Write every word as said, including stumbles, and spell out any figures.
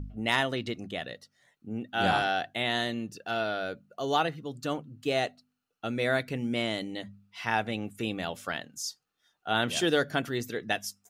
Natalie didn't get it. Uh, yeah. And uh, a lot of people don't get American men having female friends. Uh, I'm yes. sure there are countries that are, that's